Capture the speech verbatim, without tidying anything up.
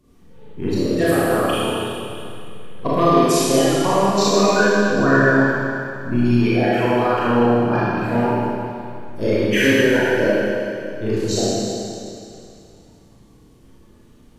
It's a different compound. I'll probably expand upon this a little bit, where the actual nocturnal might become a trigger that is the same.